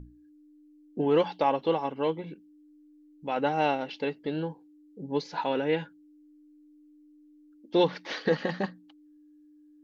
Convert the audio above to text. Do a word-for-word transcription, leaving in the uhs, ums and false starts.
ورحت على طول على الراجل. بعدها اشتريت منه. ببص حواليا، تهت.